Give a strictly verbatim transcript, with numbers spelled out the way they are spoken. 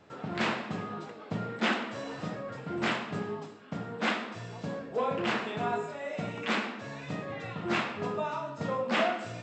What can I say about your mercy?